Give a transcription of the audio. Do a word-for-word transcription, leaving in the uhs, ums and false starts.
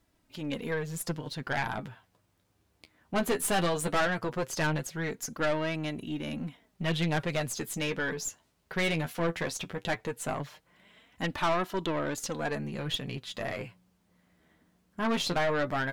can get irresistible to grab. Once it settles, the barnacle puts down its roots, growing and eating, nudging up against its neighbors, creating a fortress to protect itself, and powerful doors to let in the ocean each day. I wish that I were a barnacle.